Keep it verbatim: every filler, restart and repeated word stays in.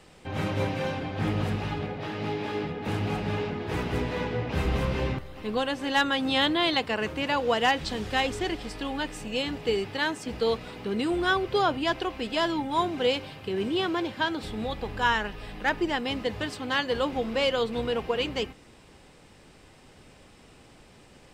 En horas de la mañana, en la carretera Huaral-Chancay se registró un accidente de tránsito donde un auto había atropellado a un hombre que venía manejando su motocar. Rápidamente el personal de los bomberos número cuarenta y cuatro